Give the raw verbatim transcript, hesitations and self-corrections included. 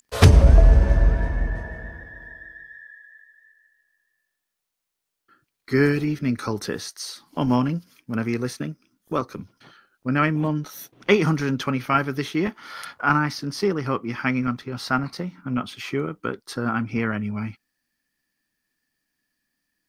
Good evening, cultists, or morning, whenever you're listening. Welcome. We're now in month eight hundred twenty-five of this year, and I sincerely hope you're hanging on to your sanity. I'm not so sure, but uh, I'm here anyway.